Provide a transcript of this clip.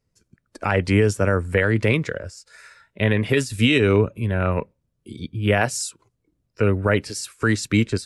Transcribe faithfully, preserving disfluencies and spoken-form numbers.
ideas that are very dangerous. And in his view, you know, yes, the right to free speech is